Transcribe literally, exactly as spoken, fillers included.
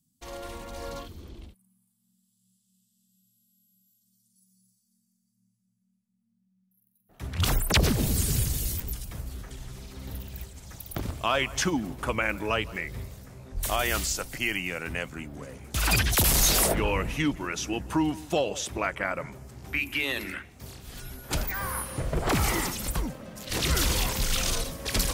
I too command lightning. I am superior in every way. Your hubris will prove false, Black Adam. Begin.